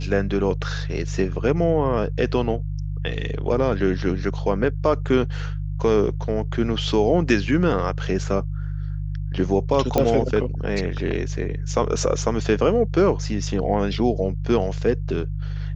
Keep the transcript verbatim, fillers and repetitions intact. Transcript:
l'un de l'autre. Et c'est vraiment euh, étonnant. Et voilà, je, je, je crois même pas que, que, qu'on- que nous serons des humains après ça. Je vois pas Tout à comment fait en fait. d'accord. Ouais, j'ai- c'est, ça, ça, ça me fait vraiment peur si, si un jour on peut en fait. euh,